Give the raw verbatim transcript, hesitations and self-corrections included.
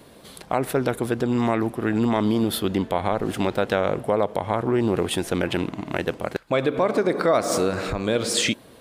Altfel, dacă vedem numai lucruri, numai minusul din pahar, jumătatea goală a paharului, nu reușim să mergem mai departe. Mai departe de casă a mers și